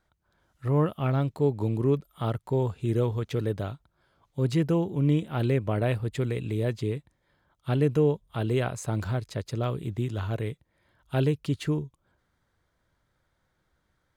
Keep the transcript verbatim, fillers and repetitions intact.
ᱨᱚᱲ ᱟᱲᱟᱝ ᱠᱚ ᱜᱩᱝᱨᱩᱛ ᱟᱨ ᱠᱚ ᱦᱤᱨᱟᱹᱣ ᱦᱚᱪᱚ ᱞᱮᱫᱟ ᱚᱡᱮᱫᱚ ᱩᱱᱤ ᱟᱞᱮ ᱵᱟᱰᱟᱭ ᱦᱚᱪᱚ ᱞᱮᱫ ᱞᱮᱭᱟ ᱡᱮ ᱟᱞᱮ ᱫᱚ ᱟᱞᱮᱭᱟᱜ ᱥᱟᱸᱜᱷᱟᱨ ᱪᱟᱪᱟᱞᱟᱣ ᱤᱫᱤ ᱞᱟᱦᱟᱨᱮ ᱟᱞᱮ ᱠᱤᱪᱷᱩ